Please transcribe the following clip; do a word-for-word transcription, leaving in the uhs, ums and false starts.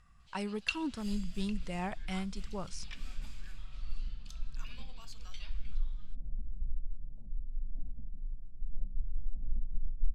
I recount on it being there, and it was.